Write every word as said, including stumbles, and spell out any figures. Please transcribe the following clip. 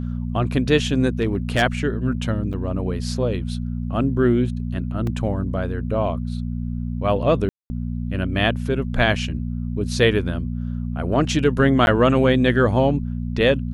on condition that they would capture and return the runaway slaves, unbruised and untorn by their dogs, while others, in a mad fit of passion, would say to them, "I want you to bring my runaway nigger home, dead